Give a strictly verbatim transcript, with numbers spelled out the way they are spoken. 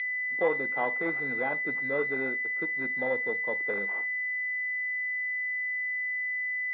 For the Caucasian rampage murderer equipped with Molotov cocktails.